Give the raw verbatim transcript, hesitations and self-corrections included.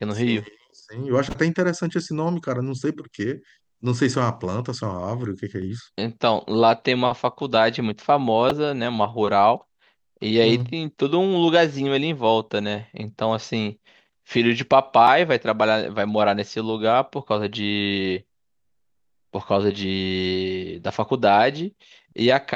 é no Sim, Rio. sim. Eu acho até interessante esse nome, cara. Não sei por quê. Não sei se é uma planta, se é uma árvore, o que que é isso. Então, lá tem uma faculdade muito famosa, né? Uma rural. E aí Hum, tem todo um lugarzinho ali em volta, né? Então, assim, filho de papai vai trabalhar, vai morar nesse lugar por causa de, por causa de, da faculdade. E a